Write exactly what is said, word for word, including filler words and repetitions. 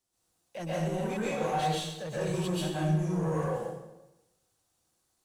and then we realized that he was in a new world.